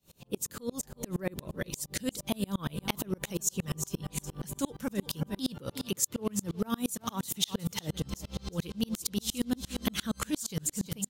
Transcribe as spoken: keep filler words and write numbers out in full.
It's called The Robot Race. Could A I ever replace humanity? A thought-provoking e-book exploring the rise of artificial intelligence, what it means to be human, and how Christians can think